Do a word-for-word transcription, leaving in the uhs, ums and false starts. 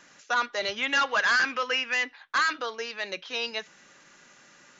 something. And you know what I'm believing? I'm believing the king is